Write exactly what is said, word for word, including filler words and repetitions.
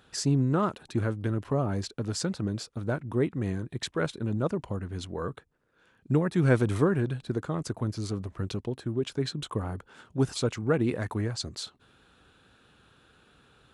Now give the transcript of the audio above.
seem not to have been apprised of the sentiments of that great man expressed in another part of his work, nor to have adverted to the consequences of the principle to which they subscribe with such ready acquiescence.